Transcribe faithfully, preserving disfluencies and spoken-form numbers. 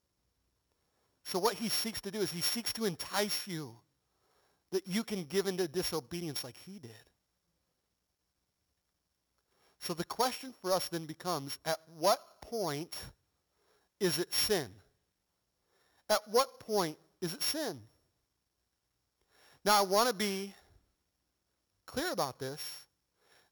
So what he seeks to do is he seeks to entice you that you can give into disobedience like he did. So the question for us then becomes, at what point is it sin? At what point is it sin? Now I want to be clear about this,